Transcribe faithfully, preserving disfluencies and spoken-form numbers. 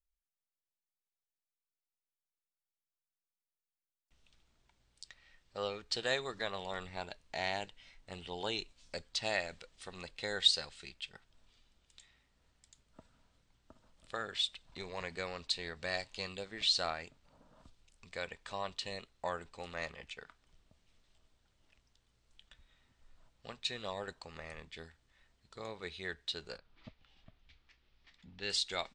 Hello, today we're going to learn how to add and delete a tab from the carousel feature. First, you want to go into your back end of your site and go to Content Article Manager. Once you're in Article Manager, go over here to the this drop